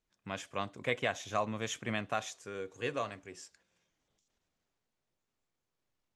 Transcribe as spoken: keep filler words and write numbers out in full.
Mas pronto, o que é que achas? Já alguma vez experimentaste corrida ou nem por isso?